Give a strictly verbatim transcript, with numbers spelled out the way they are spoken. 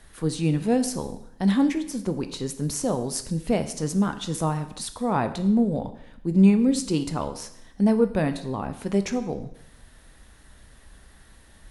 was universal, and hundreds of the witches themselves confessed as much as I have described and more, with numerous details, and they were burnt alive for their trouble.